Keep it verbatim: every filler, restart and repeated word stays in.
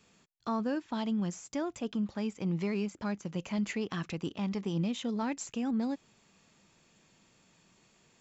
Although fighting was still taking place in various parts of the country after the end of the initial large-scale military